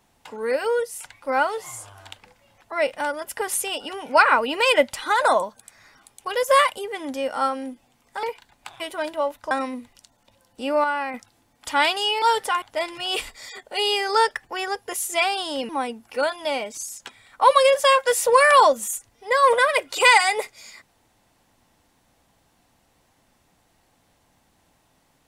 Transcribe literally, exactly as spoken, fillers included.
Gross? Gross? Alright, uh, let's go see it. You, wow, you made a tunnel! What does that even do? Um, twenty twelve, um, you are tinier than me. We look, we look the same. Oh my goodness. Oh my goodness, I have the swirls! No, not again!